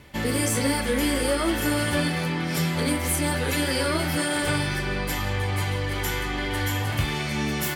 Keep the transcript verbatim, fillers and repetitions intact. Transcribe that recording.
But is it ever really over? And if it's never really over,